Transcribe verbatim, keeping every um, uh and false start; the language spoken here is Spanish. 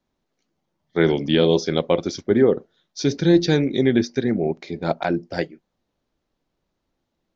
Redondeadas en la parte superior, se estrechan en el extremo que da al tallo.